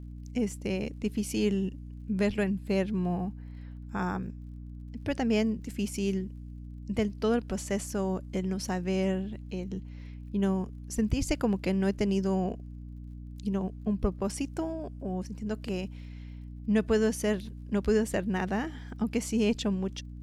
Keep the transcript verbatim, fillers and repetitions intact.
este, difícil verlo enfermo, um, pero también difícil del todo el proceso, el no saber, el, you know, sentirse como que no he tenido, you know, un propósito, o sintiendo que no puedo hacer, no puedo hacer nada, aunque sí he hecho mucho.